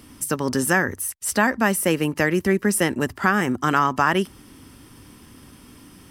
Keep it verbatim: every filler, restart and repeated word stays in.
desserts. Start by saving thirty-three percent with Prime on all body